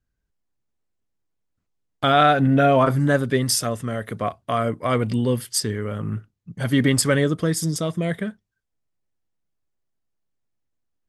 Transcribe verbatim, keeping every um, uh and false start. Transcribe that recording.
Uh, no, I've never been to South America, but I I would love to. Um, have you been to any other places in South America?